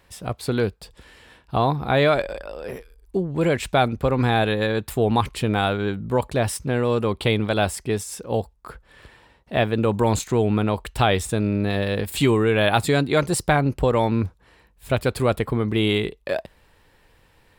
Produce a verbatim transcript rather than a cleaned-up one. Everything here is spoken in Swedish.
Absolut. Ja, jag är oerhört spänd på de här två matcherna. Brock Lesnar och då Cain Velasquez och även då Braun Strowman och Tyson eh, Fury där. Alltså jag, jag är inte spänd på dem för att jag tror att det kommer bli...